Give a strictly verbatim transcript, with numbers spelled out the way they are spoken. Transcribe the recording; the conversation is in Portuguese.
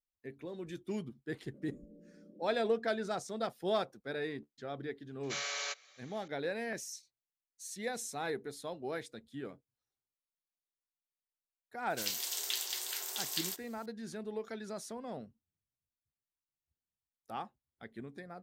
Reclamo de tudo, P Q P. Olha a localização da foto. Pera aí, deixa eu abrir aqui de novo. Irmão, a galera é C S I, o pessoal gosta aqui, ó. Cara, aqui não tem nada dizendo localização, não. Tá? Aqui não tem nada